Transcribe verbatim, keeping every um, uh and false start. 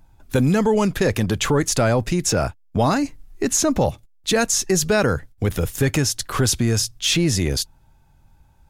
the number one pick in Detroit-style pizza. Why? It's simple. Jets is better. With the thickest, crispiest, cheesiest.